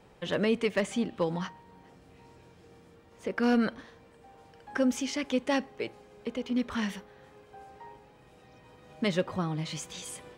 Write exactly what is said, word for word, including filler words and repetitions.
Jamais été facile pour moi. C'est comme... comme si chaque étape était une épreuve. Mais je crois en la justice.